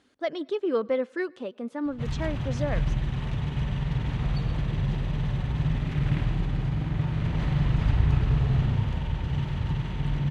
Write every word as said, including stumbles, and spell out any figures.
Let me give you a bit of fruitcake and some of the cherry preserves.